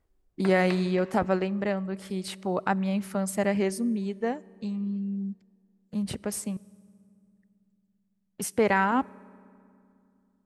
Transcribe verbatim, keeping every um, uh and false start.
E aí eu tava lembrando que, tipo, a minha infância era resumida em, em tipo assim, esperar